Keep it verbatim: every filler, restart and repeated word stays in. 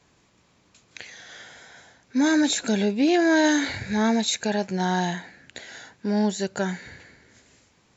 мамочка любимая мамочка родная музыка